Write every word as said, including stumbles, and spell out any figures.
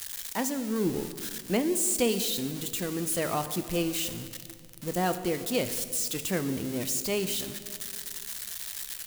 As a rule, men's station determines their occupation, without their gifts determining their station.